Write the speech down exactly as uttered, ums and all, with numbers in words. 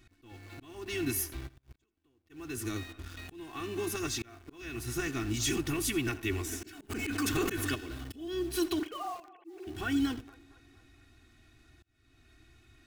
魔法で言うんです。ちょっと手間ですが、この暗号探しが我が家のささやかな日常の楽しみになっています。どういうことですかこれ。ポン酢とパイナップル